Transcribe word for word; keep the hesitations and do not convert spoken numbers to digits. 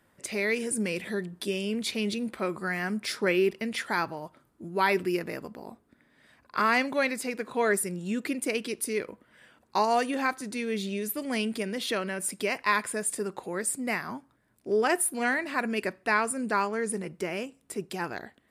Terry has made her game-changing program, Trade and Travel, widely available. I'm going to take the course and you can take it too. All you have to do is use the link in the show notes to get access to the course now. Let's learn how to make one thousand dollars in a day together.